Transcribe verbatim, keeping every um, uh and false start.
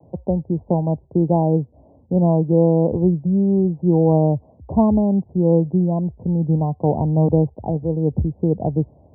Thank you so much to you guys. You know, your reviews, your comments, your D Ms to me do not go unnoticed. I really appreciate every